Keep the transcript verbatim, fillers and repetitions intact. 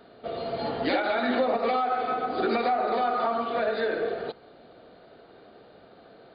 या